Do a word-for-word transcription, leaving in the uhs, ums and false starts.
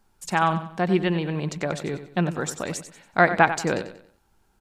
town that he didn't even mean to go to in the first place. All right, back to it.